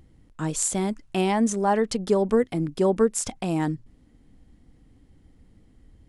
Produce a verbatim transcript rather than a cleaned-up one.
I sent Anne's letter to Gilbert and Gilbert's to Anne.